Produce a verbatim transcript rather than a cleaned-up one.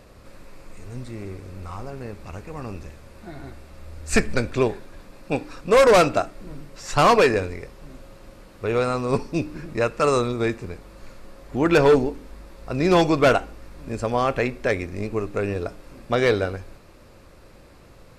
ಏನಂಜಿ ನಾಳೆ ಪರಕೆ ಮಾಡೋಂದೆ ಸಿಕ್ ನಂಗೆ ಕ್ಲೂ ನೋಡುವ ಅಂತ ಸಮ ಬೈದೆ ಅವನಿಗೆ. ಬೈವಾಗ ನಾನು ಎತ್ತರದ ಬೈತೀನಿ, ಕೂಡಲೇ ಹೋಗು, ನೀನು ಹೋಗೋದು ಬೇಡ, ನೀನು ಸಮ ಟೈಟ್ ಆಗಿದೆ, ನೀನು ಕೂಡ ಪ್ರಯೋಜನ ಇಲ್ಲ, ಮಗ ಇಲ್ಲಾನೆ